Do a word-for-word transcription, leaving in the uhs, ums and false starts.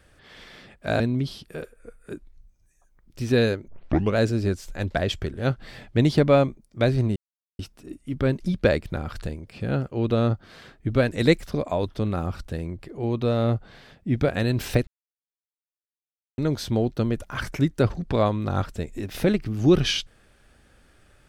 Äh, wenn mich äh, diese Reise ist jetzt ein Beispiel, ja. Wenn ich aber, weiß ich nicht, über ein E-Bike nachdenke, ja, oder über ein Elektroauto nachdenke oder über einen Verbrennungsmotor mit acht Liter Hubraum nachdenke, völlig wurscht.